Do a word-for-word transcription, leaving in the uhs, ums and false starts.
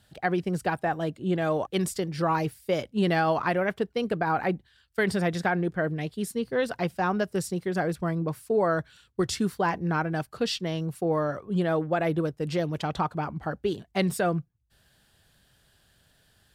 Everything's got that like, you know, instant dry fit, you know, I don't have to think about, I, for instance, I just got a new pair of Nike sneakers. I found that the sneakers I was wearing before were too flat and not enough cushioning for, you know, what I do at the gym, which I'll talk about in part B. And so